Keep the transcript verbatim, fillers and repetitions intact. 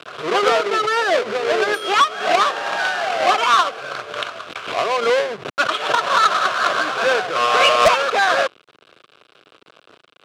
It is the roof. The roof. Yep, yep. What else? I don't know. Free taker.